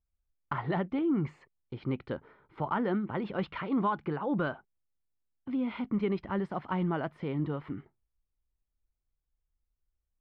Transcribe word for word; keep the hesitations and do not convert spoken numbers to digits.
Allerdings, ich nickte, vor allem, weil ich euch kein Wort glaube. Wir hätten dir nicht alles auf einmal erzählen dürfen.